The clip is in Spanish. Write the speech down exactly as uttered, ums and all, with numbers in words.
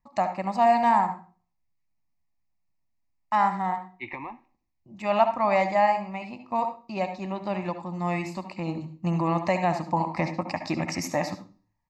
que no sabe nada. Ajá. ¿Y cómo? Yo la probé allá en México y aquí los dorilocos no he visto que ninguno tenga, supongo que es porque aquí no existe eso.